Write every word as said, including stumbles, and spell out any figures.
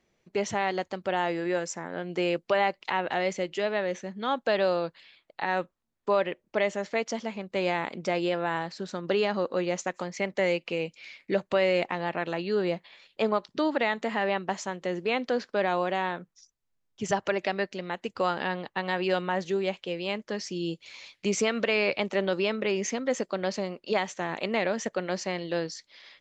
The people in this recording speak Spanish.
empieza la temporada lluviosa, donde puede, a, a veces llueve, a veces no, pero ah, por, por esas fechas la gente ya, ya lleva sus sombrillas o, o ya está consciente de que los puede agarrar la lluvia. En octubre antes habían bastantes vientos, pero ahora quizás por el cambio climático han, han habido más lluvias que vientos y diciembre, entre noviembre y diciembre se conocen, y hasta enero se conocen los